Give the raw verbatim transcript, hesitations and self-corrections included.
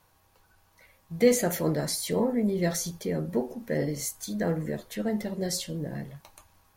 Dès sa fondation, l'université a beaucoup investi dans l'ouverture internationale.